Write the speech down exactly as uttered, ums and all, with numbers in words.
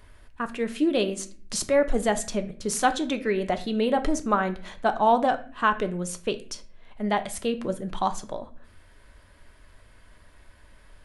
After a few days, despair possessed him to such a degree that he made up his mind that all that happened was fate, and that escape was impossible.